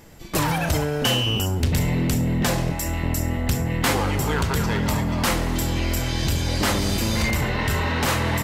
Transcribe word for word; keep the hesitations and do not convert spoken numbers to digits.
Clear for takeoff.